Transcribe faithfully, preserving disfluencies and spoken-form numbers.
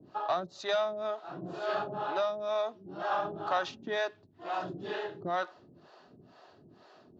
Asya Na Kashchit Kat